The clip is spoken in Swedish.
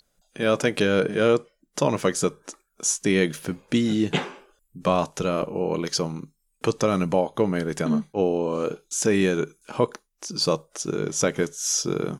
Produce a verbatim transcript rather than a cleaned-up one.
Jag tänker, jag tar nog faktiskt ett steg förbi Batra och liksom puttar henne bakom mig lite grann. Mm. Och säger högt så att uh, säkerhets... Uh,